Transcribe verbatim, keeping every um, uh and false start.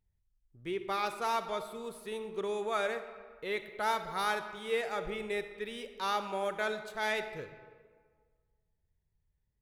बिपाशा बसु सिंह ग्रोवर एकटा भारतीय अभिनेत्री आ मॉडल छथि।